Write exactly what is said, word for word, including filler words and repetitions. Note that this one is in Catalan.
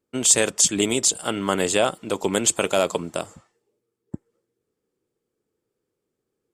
Hi ha certs límits en manejar documents per cada compte.